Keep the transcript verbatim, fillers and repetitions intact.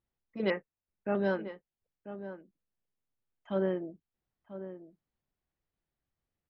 그냥 그러면 그러면 저는 저는